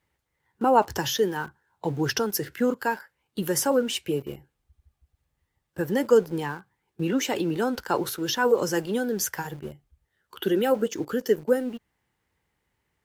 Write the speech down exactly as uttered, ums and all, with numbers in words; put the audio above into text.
Mała ptaszyna o błyszczących piórkach i wesołym śpiewie. Pewnego dnia Milusia i Milątka usłyszały o zaginionym skarbie, który miał być ukryty w głębi